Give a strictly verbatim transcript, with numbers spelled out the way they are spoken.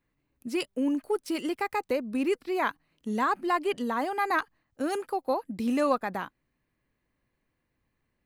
ᱡᱮ ᱩᱱᱠᱩ ᱪᱮᱫ ᱞᱮᱠᱟ ᱠᱟᱛᱮ ᱵᱤᱨᱤᱫ ᱨᱮᱭᱟᱜ ᱞᱟᱵᱷ ᱞᱟᱹᱜᱤᱫ ᱞᱟᱭᱚᱝ ᱟᱱᱟᱜ ᱟᱹᱱ ᱠᱚᱠᱚ ᱰᱷᱤᱞᱟᱹᱣ ᱟᱠᱟᱫᱟ ᱾